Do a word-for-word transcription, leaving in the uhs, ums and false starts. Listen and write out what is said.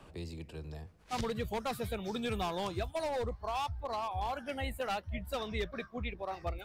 பேசிக்கிட்டு இருந்தேன். முடிஞ்சு போட்டோ செஷன் முடிஞ்சிருந்தாலும் எவ்வளவு ஒரு ப்ராப்பரா ஆர்கனைஸ்டா கிட்ஸை வந்து எப்படி கூட்டிட்டு போறாங்க பாருங்க.